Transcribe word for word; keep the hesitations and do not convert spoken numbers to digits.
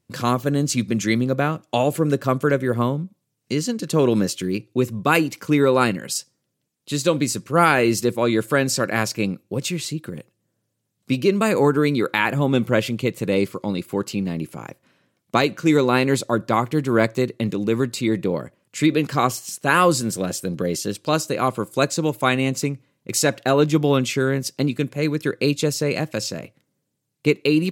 confidence you've been dreaming about, all from the comfort of your home, isn't a total mystery with Byte clear aligners. Just don't be surprised if all your friends start asking, what's your secret? Begin by ordering your at-home impression kit today for only fourteen ninety-five dollars. Byte clear aligners are doctor-directed and delivered to your door. Treatment costs thousands less than braces, plus they offer flexible financing, accept eligible insurance, and you can pay with your H S A F S A. Get eighty